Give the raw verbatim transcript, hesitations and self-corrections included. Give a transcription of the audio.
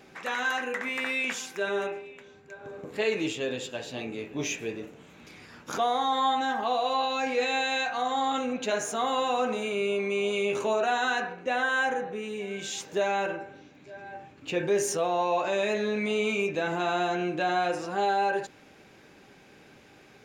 بیشتر. خیلی شعرش قشنگه، گوش بدید. خانه های آن کسانی میخورد در بیشتر که به سائل میدهند از هر